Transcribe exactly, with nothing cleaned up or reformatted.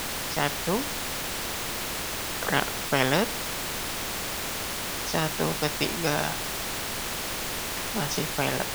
satu pelet, satu ketiga masih pelet.